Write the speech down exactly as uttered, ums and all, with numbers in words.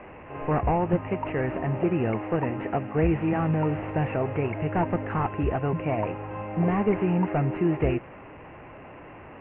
For all the pictures and video footage of Graziano's special day, pick up a copy of OK Magazine from Tuesday.